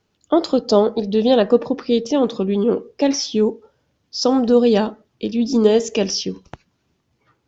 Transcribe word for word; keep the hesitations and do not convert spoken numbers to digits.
Entre-temps, il devient la copropriété entre l'Union Calcio Sampdoria et l'Udinese Calcio.